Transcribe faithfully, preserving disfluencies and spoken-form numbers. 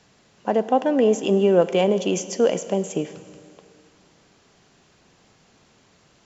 But the problem is in Europe the energy is too expensive.